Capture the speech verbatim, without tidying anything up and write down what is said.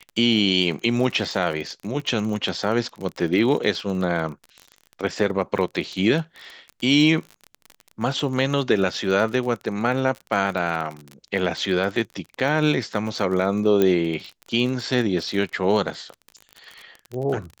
y, y muchas aves, muchas, muchas aves, como te digo, es una reserva protegida y más o menos de la ciudad de Guatemala para mm, en la ciudad de Tikal estamos hablando de quince dieciocho horas. Oh,